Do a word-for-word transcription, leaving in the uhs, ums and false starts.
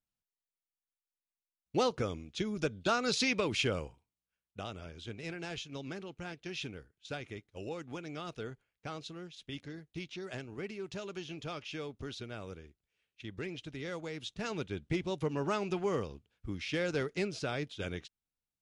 Welcome to the Donna Sebo Show. Donna is an international mental practitioner, psychic, award-winning author, counselor, speaker, teacher, and radio television talk show personality. She brings to the airwaves talented people from around the world who share their insights and experiences.